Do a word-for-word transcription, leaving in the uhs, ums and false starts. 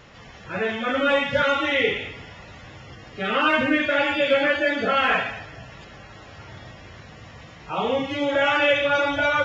અને મનમાં ઈચ્છા હતી કે આઠમી તારીખે ગમે તેમ થાય આ ઊંચી ઉડાન એકવાર અમદાવાદ